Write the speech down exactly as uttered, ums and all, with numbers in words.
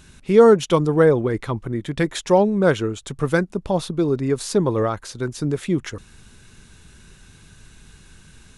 He urged on the railway company to take strong measures to prevent the possibility of similar accidents in the future.